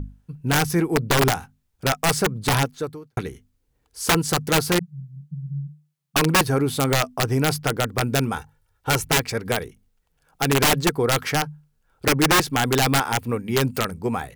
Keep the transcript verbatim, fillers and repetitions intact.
नासिर-उद-दौला र असफ जाह चतुर्थले सन् सत्र सय अङ्ग्रेजहरूसँग अधीनस्थ गठबन्धनमा हस्ताक्षर गरे अनि राज्यको रक्षा र विदेश मामिलामा आफ्नो नियन्त्रण गुमाए।